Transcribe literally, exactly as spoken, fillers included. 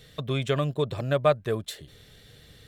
ଦୁଇଜଣଙ୍କୁ ଧନ୍ୟବାଦ ଦେଉଛି ।